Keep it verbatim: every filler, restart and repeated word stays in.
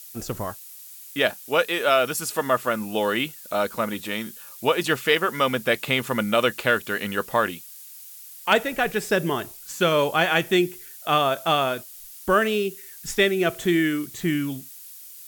so far. Yeah. What? Uh, this is from our friend Lori, uh, Calamity Jane. What is your favorite moment that came from another character in your party? I think I just said mine. So I, I think uh, uh, Bernie standing up to to